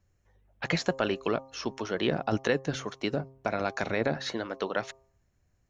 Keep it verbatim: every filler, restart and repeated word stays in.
Aquesta pel·lícula suposaria el tret de sortida per a la carrera cinematogràfica.